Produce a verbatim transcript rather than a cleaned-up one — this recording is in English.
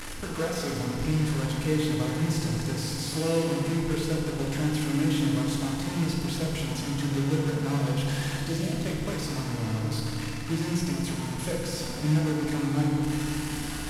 Progressive when it came to education by instinct, this slow and imperceptible transformation of our spontaneous perceptions into deliberate knowledge does not take place among mortals, whose instincts remain fixed and never become enlightened.